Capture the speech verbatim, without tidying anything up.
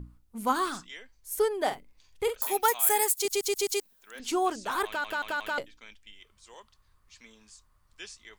વાહ, સુંદર. તે ખૂબ જ સરસ ચિચિચિચિ જોરદાર કાકા કાકા.